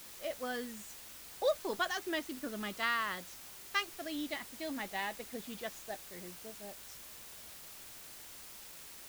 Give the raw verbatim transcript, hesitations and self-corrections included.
It was awful, but that's mostly because of my dad. Thankfully, you don't have to deal with my dad because you just slept through his visit.